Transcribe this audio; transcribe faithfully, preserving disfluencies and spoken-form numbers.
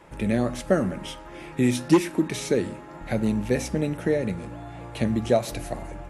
In our experiments, it is difficult to see how the investment in creating it can be justified.